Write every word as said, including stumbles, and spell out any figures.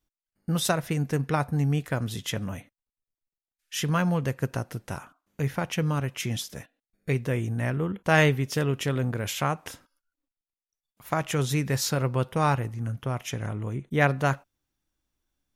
nu s-ar fi întâmplat nimic, am zice noi. Și mai mult decât atâta, îi face mare cinste. Îi dă inelul, taie vițelul cel îngrășat, face o zi de sărbătoare din întoarcerea lui, iar dacă